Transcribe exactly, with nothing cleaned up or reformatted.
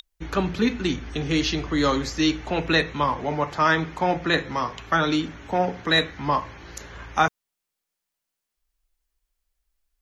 completely in Haitian Creole, you say complètement. One more time, complètement. Finally, complètement.